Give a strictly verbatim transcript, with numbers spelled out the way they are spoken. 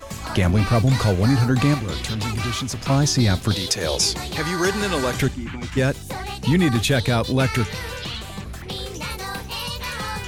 Gambling problem? Call one eight hundred gambler. Terms and conditions apply. See app for details. Have you ridden an electric e-bike yet? You need to check out Electric